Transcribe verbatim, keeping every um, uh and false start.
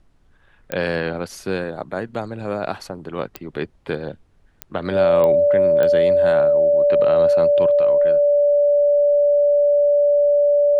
آه بس آه، بقيت بعملها بقى احسن دلوقتي، وبقيت آه بعملها وممكن ازينها وتبقى مثلا تورته او كده.